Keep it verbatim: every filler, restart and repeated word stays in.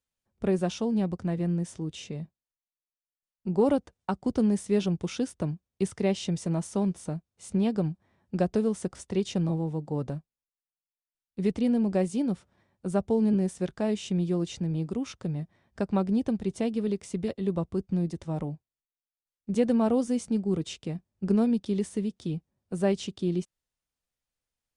Произошел необыкновенный случай. Город, окутанный свежим пушистым, искрящимся на солнце, снегом, готовился к встрече Нового года. Витрины магазинов, заполненные сверкающими елочными игрушками, как магнитом притягивали к себе любопытную детвору. Деды Морозы и Снегурочки, гномики и лесовики, зайчики и лисички.